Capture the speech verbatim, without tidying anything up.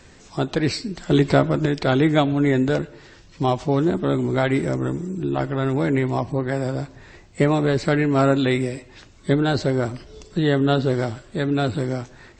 પાંત્રીસ ચાલીસ ચાલીસ ગામોની અંદર માફો ને ગાડી આપણે લાકડાનું હોય ને એ માફો કહેતા હતા, એમાં બેસાડીને મહારાજ લઈ જાય. એમના સગા, પછી એમના સગા, એમના સગા,